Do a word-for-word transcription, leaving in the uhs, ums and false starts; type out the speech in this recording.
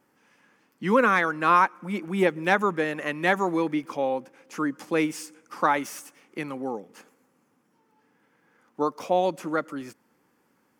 You and I are not, we, we have never been and never will be called to replace Christ in the world. We're called to represent